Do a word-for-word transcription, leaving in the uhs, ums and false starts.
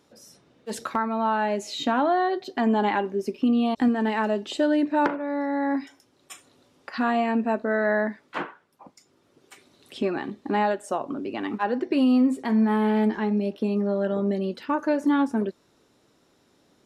Just caramelized shallot, and then I added the zucchini in, and then I added chili powder, cayenne pepper, cumin, and I added salt in the beginning. Added the beans, and then I'm making the little mini tacos now, so I'm just